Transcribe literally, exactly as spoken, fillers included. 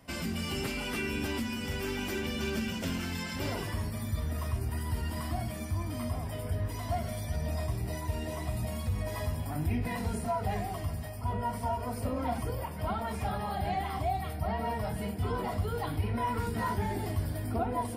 Con la sabrosura, como esa morena, mueve la cintura, a mí me gusta ver con la